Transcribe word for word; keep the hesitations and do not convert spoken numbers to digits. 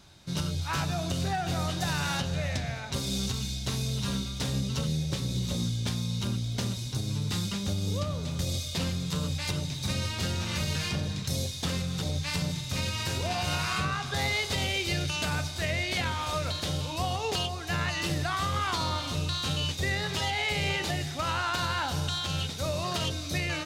I don't tell no lies here. Woo. Oh, baby, you should stay out all night long. This made me cry.